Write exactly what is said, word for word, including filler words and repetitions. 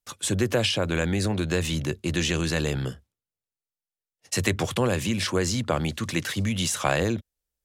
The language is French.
se détacha de la maison de David et de Jérusalem. C'était pourtant la ville choisie parmi toutes les tribus d'Israël